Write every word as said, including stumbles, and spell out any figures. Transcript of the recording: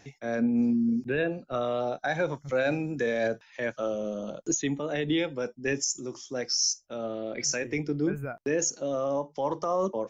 And then uh, I have a friend that have a simple idea, but that looks like uh, exciting to do. There's a portal for